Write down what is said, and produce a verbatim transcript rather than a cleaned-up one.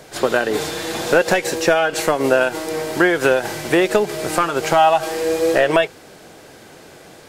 That's what that is. So that takes the charge from the rear of the vehicle, the front of the trailer, and make